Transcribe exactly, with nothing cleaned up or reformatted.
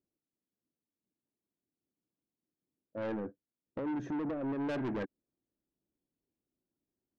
Aynen. Onun dışında da annemler de geldi.